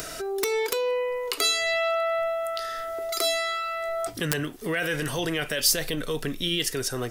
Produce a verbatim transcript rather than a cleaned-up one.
And then rather than holding out that second open E, it's going to sound like